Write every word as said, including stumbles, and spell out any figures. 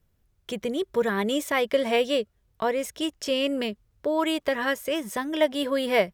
कितनी पुरानी साइकिल है ये और इसकी चेन में पूरी तरह से ज़ंग लगी हुई है।